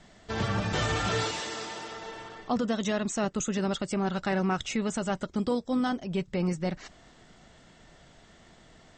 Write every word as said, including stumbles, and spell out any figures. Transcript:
Алдыдагы жарым саат ушул жана башка темаларга кайрылмакчыбыз. Азаттыктын толкунунан кетпеңиздер.